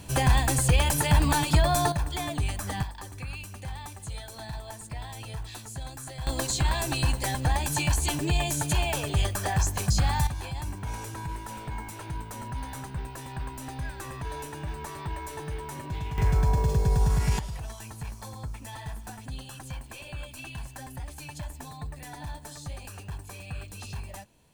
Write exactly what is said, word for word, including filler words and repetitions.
Сердце мое для лета открыто, тело ласкает солнце лучами. Давайте все вместе лето встречаем. Откройте окна, распахните двери, в глазах сейчас мокро, в душе метели.